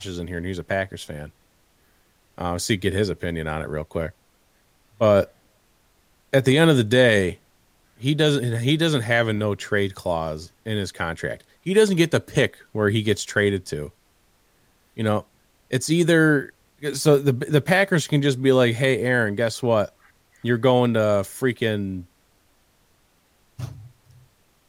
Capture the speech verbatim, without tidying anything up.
is in here, and he's a Packers fan. Uh, see, get his opinion on it real quick. But at the end of the day, he doesn't he doesn't have a no trade clause in his contract. He doesn't get to pick where he gets traded to. You know, it's either so the the Packers can just be like, "Hey, Aaron, guess what? You're going to freaking